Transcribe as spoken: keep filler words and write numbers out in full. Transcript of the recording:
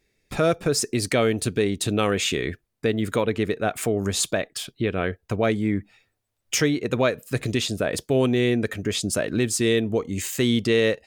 purpose is going to be to nourish you, then you've got to give it that full respect. You know, the way you treat it, the way the conditions that it's born in, the conditions that it lives in, what you feed it,